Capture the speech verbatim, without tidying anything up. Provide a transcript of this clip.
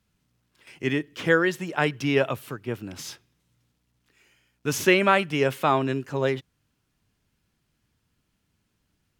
It, it carries the idea of forgiveness. The same idea found in Galatians.